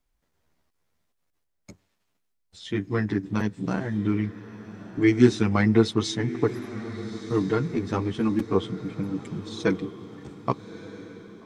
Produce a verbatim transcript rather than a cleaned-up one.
statement इतना इतना and during various reminders were sent but done examination of the prosecution चलिए अब